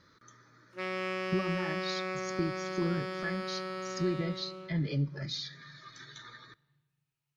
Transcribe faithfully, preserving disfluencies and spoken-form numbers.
Romesh speaks fluent French, Swedish, and English.